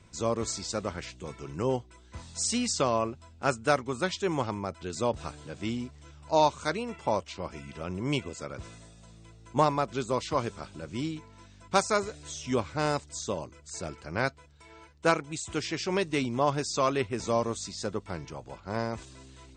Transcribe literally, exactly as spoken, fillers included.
هزار و سیصد و هشتاد و نه، سی سال از درگذشت محمد رضا پهلوی، آخرین پادشاه ایران می‌گذرد. محمد رضا شاه پهلوی پس از سی و هفت سال سلطنت در بیست و ششم دی ماه سال هزار و سیصد و پنجاه و هفت